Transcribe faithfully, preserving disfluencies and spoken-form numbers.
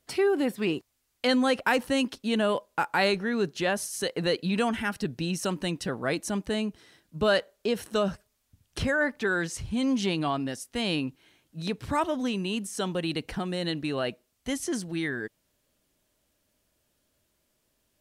two this week. And like, I think, you know, I agree with Jess that you don't have to be something to write something. But if the character's hinging on this thing, you probably need somebody to come in and be like, this is weird.